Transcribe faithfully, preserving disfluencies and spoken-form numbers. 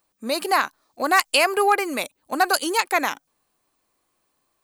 ᱢᱮᱜᱷᱱᱟ, ᱚᱱᱟ ᱮᱢ ᱨᱩᱣᱟᱹᱲᱟᱹᱧ ᱢᱮ ᱾ ᱚᱱᱟ ᱫᱚ ᱤᱧᱟᱜ ᱠᱟᱱᱟ !